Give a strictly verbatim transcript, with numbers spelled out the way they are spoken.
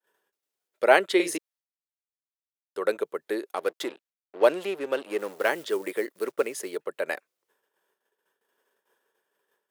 Franchise தொடங்கப்பட்டு அவற்றில் only Vimal எனும் பிராண்ட் ஜவுளிகள் விற்பனை செய்யப்பட்டன.